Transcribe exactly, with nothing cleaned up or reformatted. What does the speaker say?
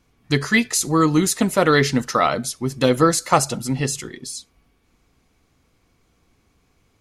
The Creeks were a loose confederation of tribes with diverse customs and histories.